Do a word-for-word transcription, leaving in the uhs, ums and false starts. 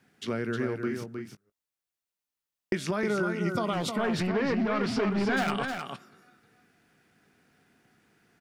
later, he'll be. Days later, later, you thought I was crazy then. You ought to see me now.